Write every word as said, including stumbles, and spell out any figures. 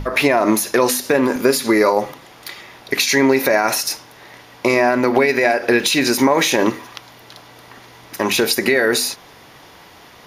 R P Ms, it'll spin this wheel extremely fast, and the way that it achieves its motion and shifts the gears